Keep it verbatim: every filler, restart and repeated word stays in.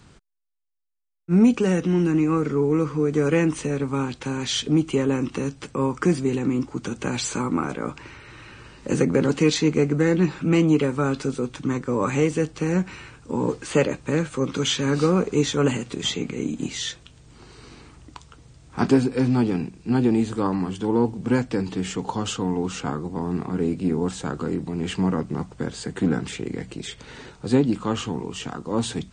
Mit lehet mondani arról, hogy a rendszerváltás mit jelentett a közvéleménykutatás számára? Ezekben a térségekben mennyire változott meg a helyzete, a szerepe, fontossága és a lehetőségei is? Hát ez, ez nagyon, nagyon izgalmas dolog, rettentő sok hasonlóság van a régi országaiban, és maradnak persze különbségek is. Az egyik hasonlóság az, hogy